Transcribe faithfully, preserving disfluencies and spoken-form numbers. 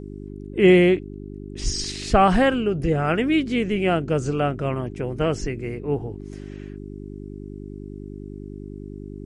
ਇਹ ਸਾਹਿਰ ਲੁਧਿਆਣਵੀ ਜੀ ਦੀਆਂ ਗਜ਼ਲਾਂ ਗਾਉਣਾ ਚਾਹੁੰਦਾ ਸੀਗੇ। ਉਹ